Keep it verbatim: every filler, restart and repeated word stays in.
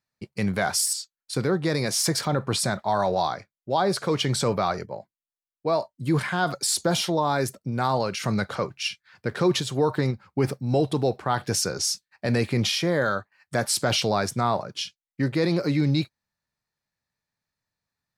invests. So they're getting a six hundred percent R O I. Why is coaching so valuable? Well, you have specialized knowledge from the coach. The coach is working with multiple practices, and they can share that specialized knowledge. You're getting a unique